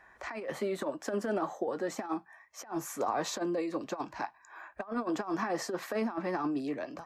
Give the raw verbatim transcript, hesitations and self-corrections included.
它也是一种真正的活着向向死而生的一种状态，然后那种状态是非常非常迷人的。